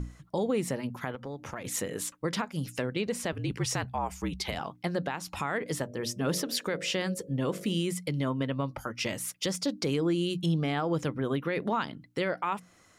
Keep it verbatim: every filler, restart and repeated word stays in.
always at incredible prices. We're talking thirty to seventy percent off retail. And the best part is that there's no subscriptions, no fees, and no minimum purchase. Just a daily email with a really great wine. They're off